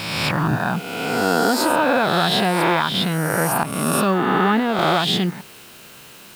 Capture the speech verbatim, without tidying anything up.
Um, let's just talk about Russia's reaction for a second. So one of Russian